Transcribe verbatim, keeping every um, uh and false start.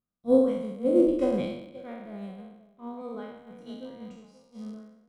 Oh, at the very beginning, cried Diana, all alight with eager interest in a moment.